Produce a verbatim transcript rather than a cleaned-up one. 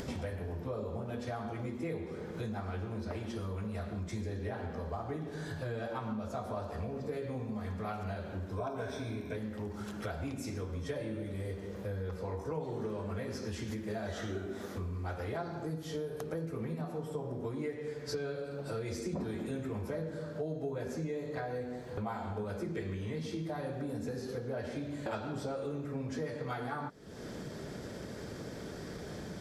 pentru că dă o mână ce am primit eu când am ajuns aici în România acum cincizeci de ani, probabil. Am învățat foarte multe, nu numai în plan cultural, dar și pentru tradițiile, obiceiurile, folclorul românesc și literar și material. Deci, pentru mine a fost o bucurie să restitui, într-un fel, o bogăție care m-a îmbogățit pe mine și care, bineînțeles, trebuia și adusă într-un cerc mai amplu.